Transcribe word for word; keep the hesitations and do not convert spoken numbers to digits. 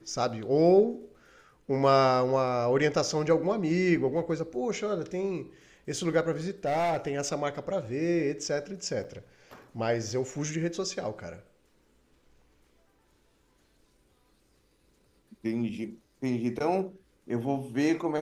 sabe? Ou uma, uma orientação de algum amigo, alguma coisa. Poxa, olha, tem esse lugar para visitar, tem essa marca para ver, etc, etcétera. Mas eu fujo de rede social, cara. Entendi. Entendi. Então, eu vou ver como é